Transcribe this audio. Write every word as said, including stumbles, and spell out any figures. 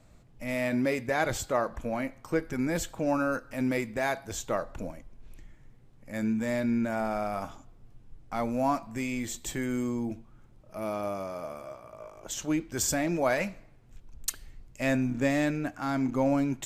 and made that a start point, clicked in this corner and made that the start point. And then uh, I want these to uh, sweep the same way, and then I'm going